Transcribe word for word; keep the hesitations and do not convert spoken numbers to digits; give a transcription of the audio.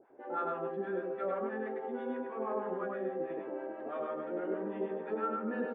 I'm just gonna keep on waiting underneath the